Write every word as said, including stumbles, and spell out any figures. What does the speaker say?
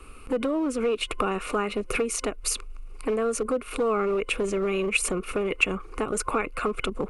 The door was reached by a flight of three steps, and there was a good floor on which was arranged some furniture that was quite comfortable.